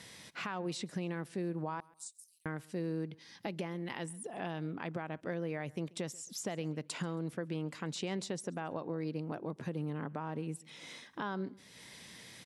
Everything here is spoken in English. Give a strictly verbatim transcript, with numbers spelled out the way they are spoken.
how we should clean our food, why we should clean our food. Again, as um, I brought up earlier, I think just setting the tone for being conscientious about what we're eating, what we're putting in our bodies. Um,